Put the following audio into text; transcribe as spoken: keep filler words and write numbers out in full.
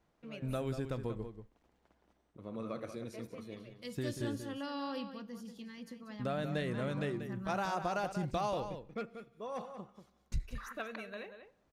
No abusé tampoco. Nos vamos de vacaciones cien por cien. Estos sí, son sí. solo hipótesis. ¿Quién ha dicho que vayamos? Da vendéis, da vendéis. Para, para, chimpao. No. ¿Qué está vendiéndole?